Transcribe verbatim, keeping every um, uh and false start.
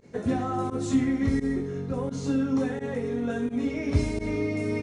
飘去都是为了你。